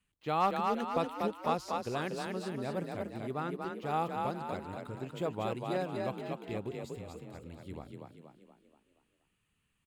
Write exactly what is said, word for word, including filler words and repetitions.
چاک دِنہٕ پتہٕ چھُ پَس گلینڈَس منٛز نٮ۪بر کڑنہٕ یِوان تہٕ چاک بنٛد کرنہٕ خٲطرٕ چھےٚ واریاہ لۄکچہِ ٹیبہٕ استعمال کرنہٕ یِوان۔